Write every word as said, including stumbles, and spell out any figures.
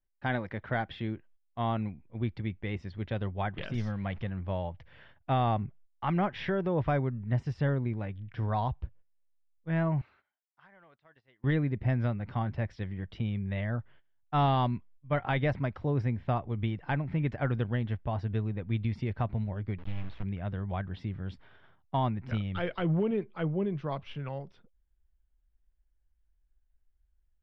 kind of like a crapshoot on a week-to-week basis, which other wide receiver yes. might get involved. Um, I'm not sure, though, if I would necessarily, like, drop. Well, I don't know. It's hard to say. It really depends on the context of your team there. Um, but I guess my closing thought would be, I don't think it's out of the range of possibility that we do see a couple more good games from the other wide receivers on the team. No, I, I wouldn't I wouldn't drop Shenault.